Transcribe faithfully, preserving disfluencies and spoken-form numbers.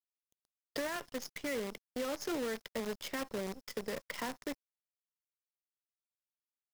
Throughout this period, he also worked as a chaplain to the Catholic